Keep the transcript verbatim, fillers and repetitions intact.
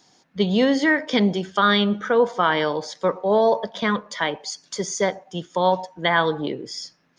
The user can define profiles for all account types to set default values.